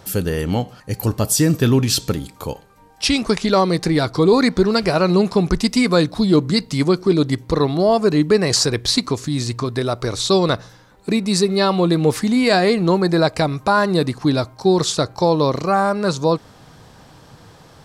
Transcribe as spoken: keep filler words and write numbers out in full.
Fedemo e col paziente Loris Pricco. cinque chilometri a colori per una gara non competitiva, il cui obiettivo è quello di promuovere il benessere psicofisico della persona. Ridisegniamo l'emofilia è il nome della campagna di cui la corsa Color Run svolta